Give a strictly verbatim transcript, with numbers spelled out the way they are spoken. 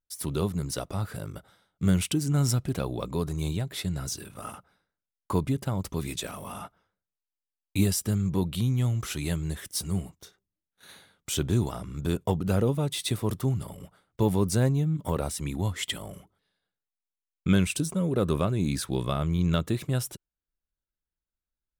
Z cudownym zapachem mężczyzna zapytał łagodnie, jak się nazywa. Kobieta odpowiedziała: jestem boginią przyjemnych cnót. Przybyłam, by obdarować cię fortuną, powodzeniem oraz miłością. Mężczyzna, uradowany jej słowami, natychmiast